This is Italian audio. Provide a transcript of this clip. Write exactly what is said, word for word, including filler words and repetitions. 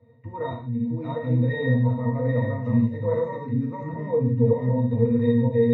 di cui andremo a parlare oggi è qualcosa di molto molto presente